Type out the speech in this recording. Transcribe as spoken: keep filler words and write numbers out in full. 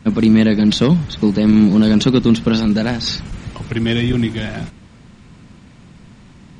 La primera cançó, escoltem una cançó que tu ens presentaràs. La primera i única, eh?